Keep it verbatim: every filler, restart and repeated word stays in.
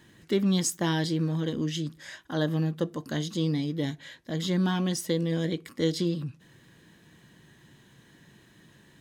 Aktivně stáří mohli užít, ale ono to po každý nejde. Takže máme seniory, kteří